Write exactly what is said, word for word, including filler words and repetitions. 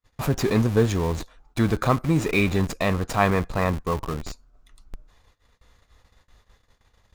offered to individuals through the company's agents and retirement plan brokers.